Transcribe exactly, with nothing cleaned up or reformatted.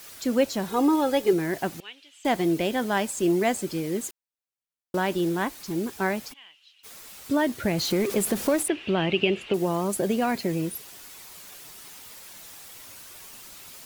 to which a homooligomer of one to seven beta-lysine residues, lydine lactam, are attached. Blood pressure is the force of blood against the walls of the arteries.